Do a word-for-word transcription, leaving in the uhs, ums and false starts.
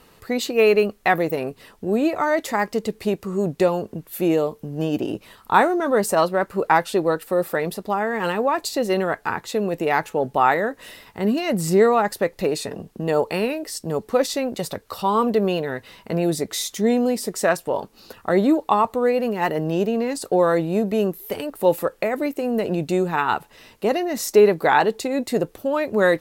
appreciating everything. We are attracted to people who don't feel needy. I remember a sales rep who actually worked for a frame supplier, and I watched his interaction with the actual buyer, and he had zero expectation, no angst, no pushing, just a calm demeanor, and he was extremely successful. Are you operating at a neediness, or are you being thankful for everything that you do have? Get in a state of gratitude to the point where